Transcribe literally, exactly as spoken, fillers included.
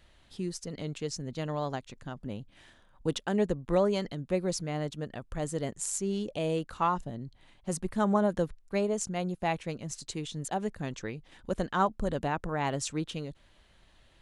Houston interests in the General Electric Company, which under the brilliant and vigorous management of President C A Coffin has become one of the greatest manufacturing institutions of the country, with an output of apparatus reaching